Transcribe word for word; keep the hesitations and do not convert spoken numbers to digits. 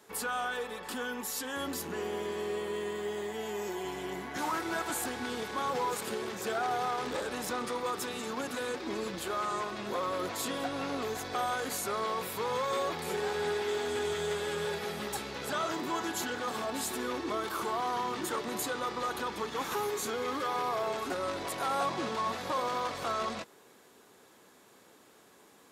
Tide, it consumes me. You would never save me if my walls came down. Head is underwater, you would let me drown. Watching as I suffocate. Darling, pull the trigger, honey, steal my crown. Choke me till I black out, put your hands around. Cut out my heart.